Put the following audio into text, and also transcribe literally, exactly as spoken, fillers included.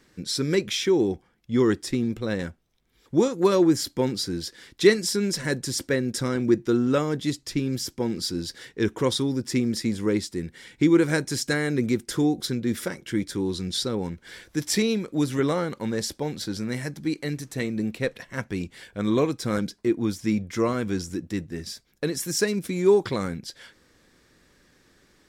So make sure you're a team player. Work well with sponsors. Jensen's had to spend time with the largest team sponsors across all the teams he's raced in. He would have had to stand and give talks and do factory tours and so on. The team was reliant on their sponsors and they had to be entertained and kept happy. And a lot of times it was the drivers that did this. And it's the same for your clients.